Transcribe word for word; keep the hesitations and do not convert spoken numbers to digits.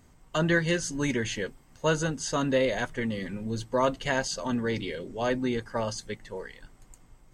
Under his leadership, Pleasant Sunday Afternoon was broadcast on radio widely across Victoria.